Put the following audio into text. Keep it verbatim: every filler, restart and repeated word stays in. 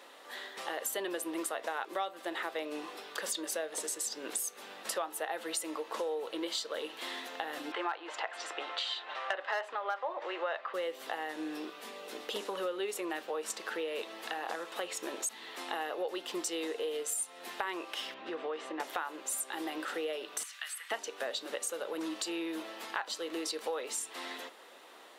uh, cinemas and things like that, rather than having customer service assistants to answer every single call initially, um, they might use text-to-speech. At a personal level, we work with um, people who are losing their voice to create uh, a replacement. Uh, what we can do is bank your voice in advance and then create a synthetic version of it, so that when you do actually lose your voice,